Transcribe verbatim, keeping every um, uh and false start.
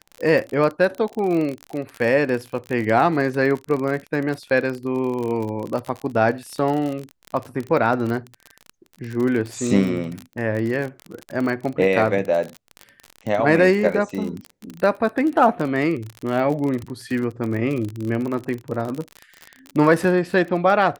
É, eu até tô com, com férias pra pegar, mas aí o problema é que daí minhas férias do, da faculdade são alta temporada, né? Julho, assim, Sim, é, aí é, é mais é complicado. verdade. Mas Realmente, daí cara, dá pra, assim, dá pra tentar também, não é algo impossível também, mesmo na temporada. Não vai ser isso aí tão barato,